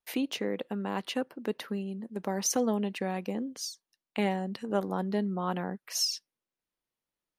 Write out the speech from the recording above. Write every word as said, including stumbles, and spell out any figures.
featured a matchup between the Barcelona Dragons and the London Monarchs.